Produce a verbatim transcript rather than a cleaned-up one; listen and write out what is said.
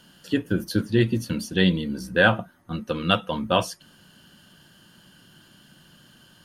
Taskift d tutlayt i ttmeslayen yimezdaɣ n temnaḍt n Bask.